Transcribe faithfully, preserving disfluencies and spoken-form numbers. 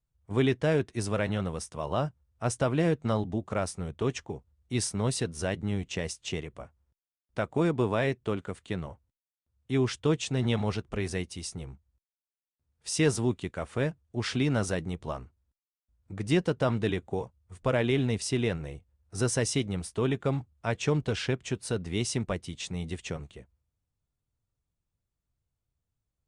вылетают из вороненого ствола, оставляют на лбу красную точку и сносят заднюю часть черепа. Такое бывает только в кино. И уж точно не может произойти с ним. Все звуки кафе ушли на задний план. Где-то там далеко, в параллельной вселенной, за соседним столиком о чем-то шепчутся две симпатичные девчонки.